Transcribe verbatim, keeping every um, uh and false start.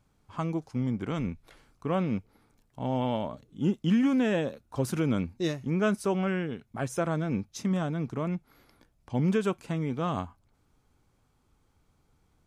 한국 국민들은 그런 어, 인륜에 거스르는 예. 인간성을 말살하는 침해하는 그런 범죄적 행위가